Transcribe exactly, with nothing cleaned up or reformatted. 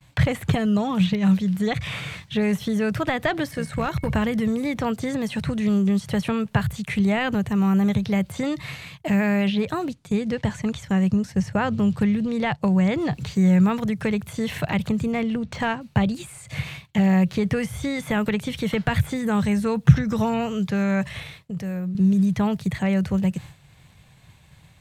presque un an, j'ai envie de dire. Je suis autour de la table ce soir pour parler de militantisme et surtout d'une, d'une situation particulière, notamment en Amérique latine. Euh, j'ai invité deux personnes qui sont avec nous ce soir, donc Ludmila Owen, qui est membre du collectif Argentina Lucha Paris, euh, qui est aussi, c'est un collectif qui fait partie d'un réseau plus grand de, de militants qui travaillent autour de la